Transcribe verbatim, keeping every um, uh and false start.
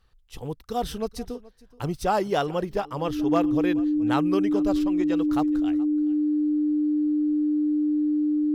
চমৎকার শোনাচ্ছে তো! আমি চাই আলমারিটা আমার শোবার ঘরের নান্দনিকতার সঙ্গে যেন খাপ খায়।